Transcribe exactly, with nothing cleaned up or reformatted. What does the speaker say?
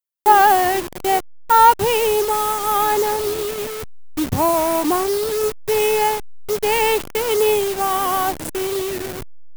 अभिमानं भौमं प्रिय देश निवासी